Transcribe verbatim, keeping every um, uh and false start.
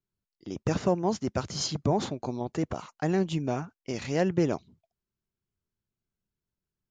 Les performances des participants sont commentées par Alain Dumas et Réal Bélan.